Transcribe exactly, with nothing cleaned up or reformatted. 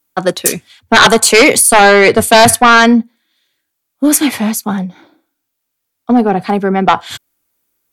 Other two. My other two. So the first one, what was my first one? Oh, my God, I can't even remember.